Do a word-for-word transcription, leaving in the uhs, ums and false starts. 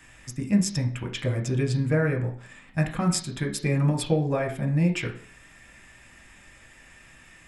The instinct which guides it is invariable and constitutes the animal's whole life and nature.